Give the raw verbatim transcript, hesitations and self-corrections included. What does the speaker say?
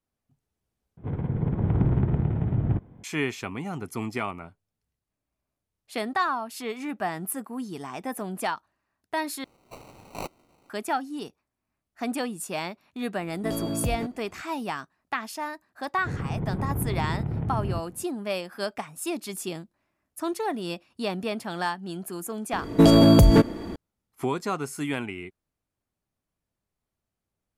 是什么样的宗教呢？神道是日本自古以来的宗教，但是和教义。很久以前，日本人的祖先对太阳、大山和大海等大自然抱有敬畏和感谢之情，从这里演变成了民族宗教。佛教的寺院里